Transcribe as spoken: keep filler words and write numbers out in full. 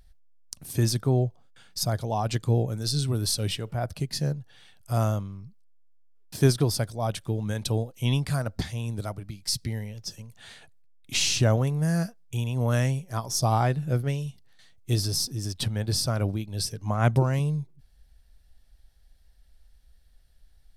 physical, psychological, and this is where the sociopath kicks in. Um, physical, psychological, mental, any kind of pain that I would be experiencing, showing that anyway outside of me is a, is a tremendous sign of weakness that my brain